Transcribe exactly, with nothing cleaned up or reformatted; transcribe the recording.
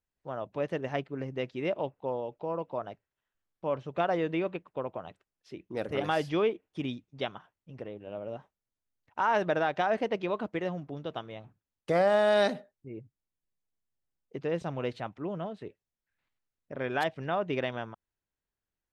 Bueno, puede ser de Hércules de Equidé o Kokoro Connect. Por su cara, yo digo que Kokoro Connect. Sí. Se llama Miércoles. Yui Kiriyama. Increíble, la verdad. Ah, es verdad. Cada vez que te equivocas pierdes un punto también. ¿Qué? Sí. Entonces Samurai Champloo, ¿no? Sí. Real Life, no. Tigray, mamá.